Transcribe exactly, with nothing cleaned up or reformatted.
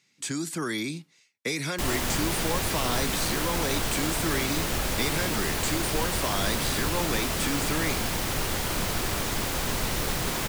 two three. eight hundred, two four five, zero eight two three. eight hundred, two four five, zero eight two three.